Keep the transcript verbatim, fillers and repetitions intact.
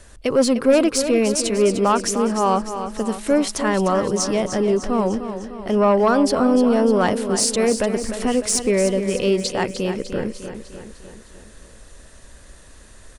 It was a great experience to read Locksley Hall for the first time while it was yet a new poem, and while one's own young life was stirred by the prophetic spirit of the age that gave it birth.